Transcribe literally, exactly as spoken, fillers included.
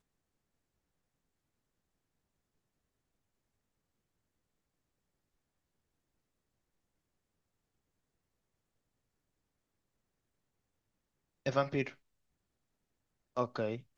É vampiro. Ok.